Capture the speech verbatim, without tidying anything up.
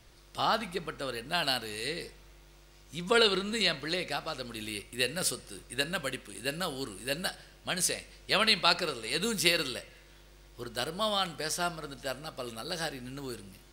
பாதிக்கப்பட்டவர் என்ன ஆனார், இவ்வளவு இருந்து என் பிள்ளையை காப்பாற்ற முடியலையே, இது என்ன சொத்து, இது என்ன படிப்பு, இது என்ன ஊர், இது என்ன மனுஷன், எவனையும் பார்க்கறதில்ல, எதுவும் செய்யறதில்ல. ஒரு தர்மவான் பேசாமல் இருந்துட்டாருன்னா பல நல்ல காரியம் நின்று போயிருங்க.